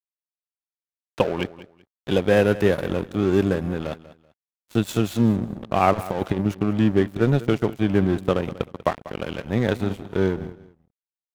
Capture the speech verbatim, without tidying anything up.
dårligt. Eller hvad er der der, eller du ved et eller andet, eller... Så, så sådan rart for, okay, nu skal du lige væk fra den her situation, fordi lige om lidt står der en, der er på bank, eller et eller andet, ikke? Altså, øh,